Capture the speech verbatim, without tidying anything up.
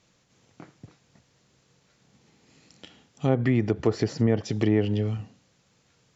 обида после смерти брежнева